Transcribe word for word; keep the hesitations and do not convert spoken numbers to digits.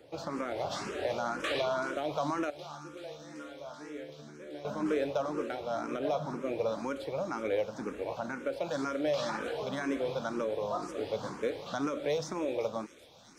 சொல்கிறாங்க. நான் சில நாங்கள் கமாண்டர் அதுக்குள்ளேயுமே நாங்கள் அதையும் எடுத்துக்கிட்டு மேற்கொண்டு எந்த அளவுக்கு நாங்கள் நல்லா கொடுக்குங்கிற முயற்சிகளை நாங்கள் எடுத்துக்கிட்டு இருக்கோம். ஹண்ட்ரட் பெர்சன்ட் எல்லாருமே பிரியாணிக்கு வந்து நல்ல ஒரு இருக்குது, நல்ல ப்ரைஸும் உங்களுக்கு வந்து